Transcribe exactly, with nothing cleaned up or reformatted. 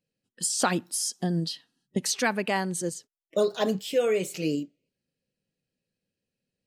sights and extravaganzas. Well, I mean, curiously,